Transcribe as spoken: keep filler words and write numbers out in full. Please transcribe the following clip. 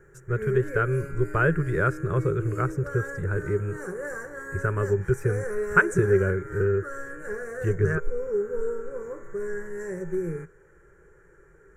natürlich dann, sobald du die ersten außerirdischen Rassen triffst, die halt eben, ich sag mal, so ein bisschen feindseliger äh, dir gesagt